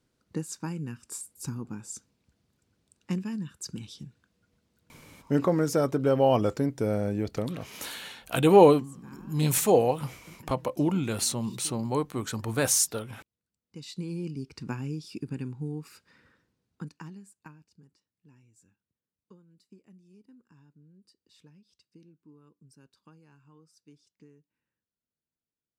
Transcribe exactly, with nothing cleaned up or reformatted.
des Weihnachtszaubers. Ein Weihnachtsmärchen. Hur kommer det sig att det blev Valet och inte Göteborg då? Ja, det var min far, pappa Olle, som, som var uppvuxen på Väster. Der Schnee liegt weich über dem Hof und alles atmet leise. Und wie an jedem Abend schleicht Wilbur, unser treuer Hauswichtel,